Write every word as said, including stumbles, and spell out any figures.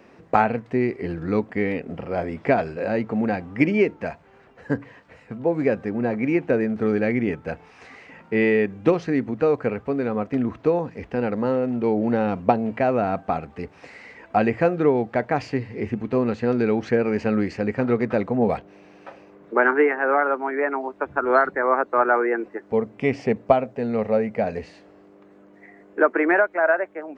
parte el bloque radical. Hay como una grieta, vos fíjate, una grieta dentro de la grieta. Eh, doce diputados que responden a Martín Lustó están armando una bancada aparte. Alejandro Cacase es diputado nacional de la U C R de San Luis. Alejandro, ¿qué tal? ¿Cómo va? Buenos días, Eduardo. Muy bien, un gusto saludarte a vos, a toda la audiencia. ¿Por qué se parten los radicales? Lo primero a aclarar es que es un